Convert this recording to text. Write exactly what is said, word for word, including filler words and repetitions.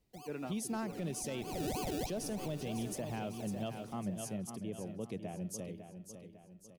Good enough. He's not going to say Justin Fuente needs to have enough common sense to be able to look at that and say,